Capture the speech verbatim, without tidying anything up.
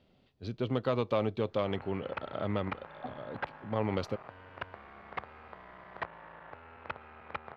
Ja sitten jos me katsotaan nyt jotain niin kuin M M maailmanmestaruutta,